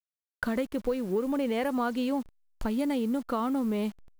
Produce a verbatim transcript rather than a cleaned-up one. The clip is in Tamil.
கடைக்கு போய் ஒரு மணி நேரம் ஆகியும் பையனை இன்னும் காணோமே.